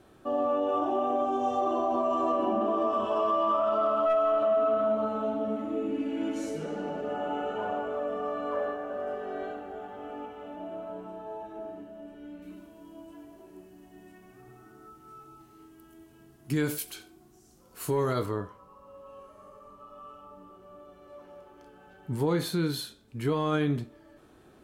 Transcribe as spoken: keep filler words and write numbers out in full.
Gift forever. Voices joined